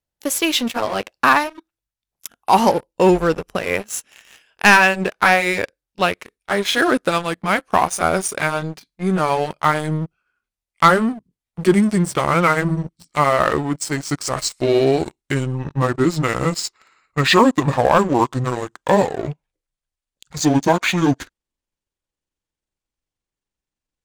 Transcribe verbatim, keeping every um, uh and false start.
the station travel, like, I'm all over the place. And I, like, I share with them, like, my process, and, you know, I'm, I'm getting things done. I'm, uh, I would say, successful in my business. I share with them how I work, and they're like, oh, so it's actually okay